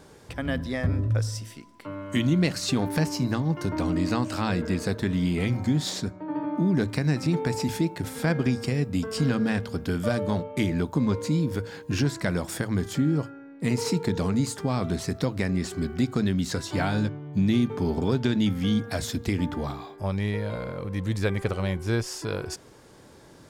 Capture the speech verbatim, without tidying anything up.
canadienne Pacifique. Une immersion fascinante dans les entrailles des ateliers Angus, où le Canadien Pacifique fabriquait des kilomètres de wagons et locomotives jusqu'à leur fermeture, ainsi que dans l'histoire de cet organisme d'économie sociale né pour redonner vie à ce territoire. On est euh, au début des années quatre-vingt-dix. Euh,